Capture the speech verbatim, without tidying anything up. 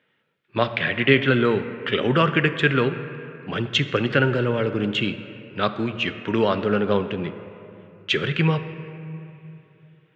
మా క్యాండిడేట్లలో క్లౌడ్ ఆర్కిటెక్చర్లో మంచి పనితనం గల వాళ్ళ గురించి నాకు ఎప్పుడూ ఆందోళనగా ఉంటుంది. చివరికి మా